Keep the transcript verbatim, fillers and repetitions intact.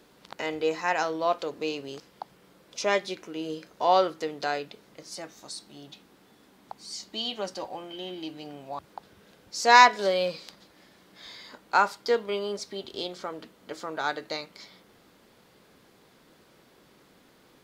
and they had a lot of babies. Tragically, all of them died except for Speed. Speed was the only living one. Sadly, after bringing Speed in from the, from the other tank,